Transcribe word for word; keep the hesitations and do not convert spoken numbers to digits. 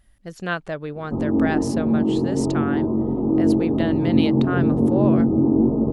It's not that we want their breath so much this time, as we've done many a time before.